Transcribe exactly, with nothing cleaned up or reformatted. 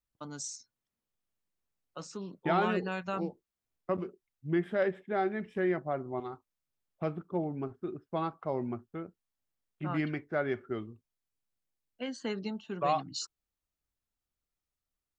Asıl Yani olaylardan. o tabii mesela eskiden annem şey yapardı bana. Kazık kavurması, ıspanak kavurması gibi Aa, yemekler yapıyordu. en sevdiğim tür benim Daha işte.